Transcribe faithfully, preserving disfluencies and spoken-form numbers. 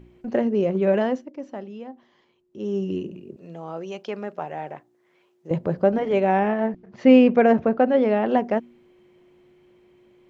Tres días. Yo era de esas que salía y no había quien me parara. Después cuando llegaba, sí, pero después cuando llegaba a la casa